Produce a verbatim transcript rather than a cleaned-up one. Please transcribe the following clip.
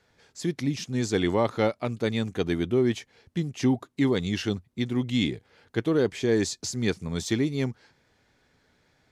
Светличный, Заливаха, Антоненко-Давидович, Пинчук, Иванишин и другие, которые, общаясь с местным населением,